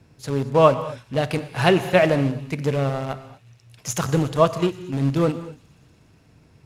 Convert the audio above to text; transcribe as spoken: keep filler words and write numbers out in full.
تسوي بول، لكن هل فعلا تقدر تستخدمه توتلي من دون